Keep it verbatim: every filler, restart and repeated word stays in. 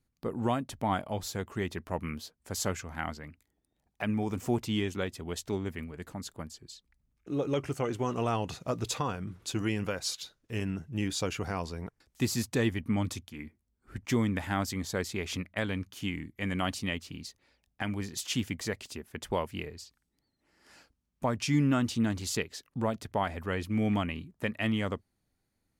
But Right to Buy also created problems for social housing. And more than forty years later, we're still living with the consequences. Lo- local authorities weren't allowed at the time to reinvest in new social housing. This is David Montague, who joined the housing association L and Q in the nineteen eighties and was its chief executive for twelve years. By June nineteen ninety-six, Right to Buy had raised more money than any other